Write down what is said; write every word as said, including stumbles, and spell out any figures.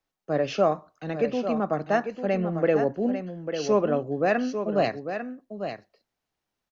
Per això, en aquest últim apartat farem un breu apunt sobre el govern obert.